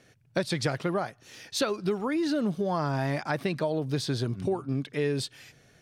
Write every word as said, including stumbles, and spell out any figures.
That's exactly right. So the reason why I think all of this is important mm-hmm. is